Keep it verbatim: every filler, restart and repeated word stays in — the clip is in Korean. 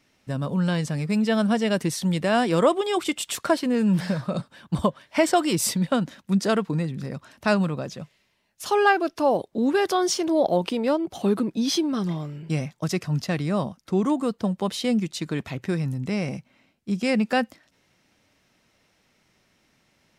아마 온라인상에 굉장한 화제가 됐습니다. 여러분이 혹시 추측하시는 뭐 해석이 있으면 문자로 보내주세요. 다음으로 가죠. 설날부터 우회전 신호 어기면 벌금 이십만 원. 예, 어제 경찰이요 도로교통법 시행규칙을 발표했는데 이게 그러니까